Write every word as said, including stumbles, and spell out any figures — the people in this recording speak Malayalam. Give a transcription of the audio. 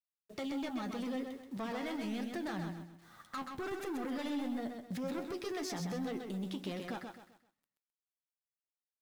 ഹോട്ടലിന്റെ മതിലുകൾ വളരെ നേർത്തതാണ്. അപ്പുറത്തെ മുറികളിൽ നിന്ന് വിറപ്പിക്കുന്ന ശബ്ദങ്ങൾ എനിക്ക് കേൾക്കാം.